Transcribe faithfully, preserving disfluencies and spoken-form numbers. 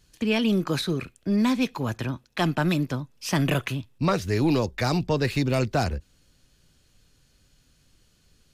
Trial Incosur, Nave cuatro, Campamento, San Roque. Más de uno Campo de Gibraltar.